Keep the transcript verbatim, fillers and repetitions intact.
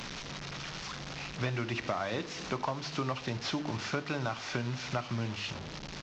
Wenn du dich beeilst, bekommst du noch den Zug um Viertel nach fünf nach München.